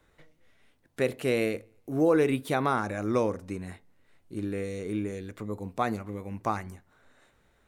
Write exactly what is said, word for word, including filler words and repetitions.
perché vuole richiamare all'ordine il, il, il proprio compagno, la propria compagna.